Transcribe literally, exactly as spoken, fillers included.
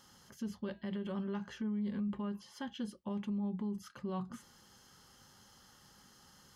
Taxes were added on luxury imports such as automobiles, clocks,